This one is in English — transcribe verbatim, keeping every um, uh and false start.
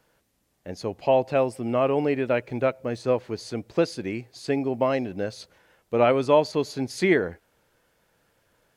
And so Paul tells them, not only did I conduct myself with simplicity, single-mindedness, but I was also sincere.